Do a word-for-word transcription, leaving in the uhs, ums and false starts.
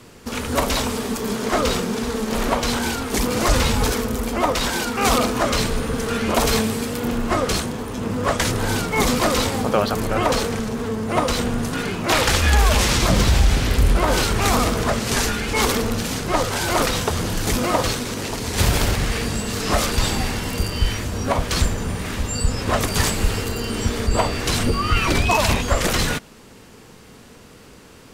No te vas a curar.